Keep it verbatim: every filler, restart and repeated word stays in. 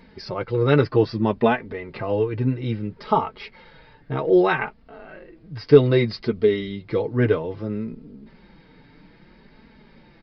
recycled. And then, of course, with my black bin coal that we didn't even touch. Now, all that uh, still needs to be got rid of, and